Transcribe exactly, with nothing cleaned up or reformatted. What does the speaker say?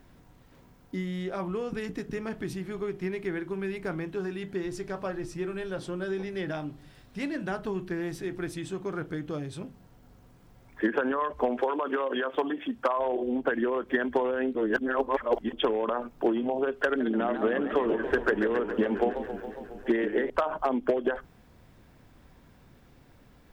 Y habló de este tema específico que tiene que ver con medicamentos del I P S que aparecieron en la zona del INERAM. ¿Tienen datos ustedes eh, precisos con respecto a eso? Sí, señor. Conforme yo había solicitado un periodo de tiempo de ocho horas, pudimos determinar dentro de ese periodo de tiempo que estas ampollas